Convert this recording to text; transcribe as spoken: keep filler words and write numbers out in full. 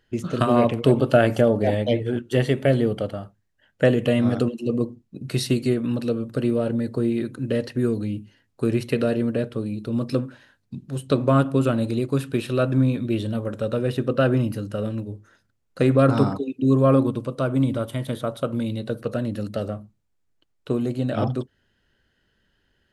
बिस्तर पे हाँ, बैठे अब तो पता है क्या हो गया है बैठे। कि जैसे पहले होता था। पहले टाइम में हाँ तो मतलब किसी के मतलब परिवार में कोई डेथ भी हो गई, कोई रिश्तेदारी में डेथ हो गई, तो मतलब उस तक बात पहुंचाने के लिए कोई स्पेशल आदमी भेजना पड़ता था, वैसे पता भी नहीं चलता था उनको। कई बार तो हाँ कोई दूर वालों को तो पता भी नहीं था, छः छः सात सात महीने तक पता नहीं चलता था। तो लेकिन हाँ। अब